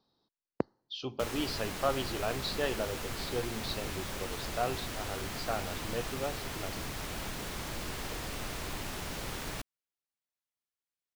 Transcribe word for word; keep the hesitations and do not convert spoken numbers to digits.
Supervisa i fa vigilància i la detecció d'incendis forestals analitzant els mètodes i les